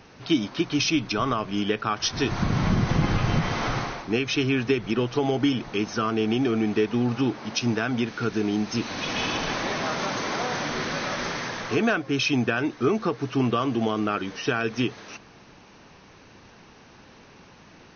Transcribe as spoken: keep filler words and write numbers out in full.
iki kişi canavliyle kaçtı. Nevşehir'de bir otomobil eczanenin önünde durdu. İçinden bir kadın indi. Hemen peşinden ön kaputundan dumanlar yükseldi.